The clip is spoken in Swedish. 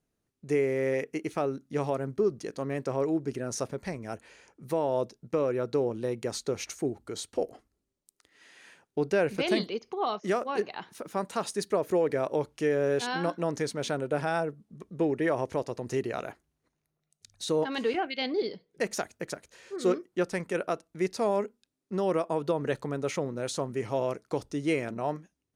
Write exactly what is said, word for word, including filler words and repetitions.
det, ifall jag har en budget, om jag inte har obegränsat med pengar, vad bör jag då lägga störst fokus på? Och därför Väldigt tänk, bra fråga. Ja, f- fantastiskt bra fråga och eh, ja. nå- någonting som jag känner, det här borde jag ha pratat om tidigare. Så, ja, men då gör vi det nu. Exakt, exakt. Mm. Så jag tänker att vi tar några av de rekommendationer som vi har gått igenom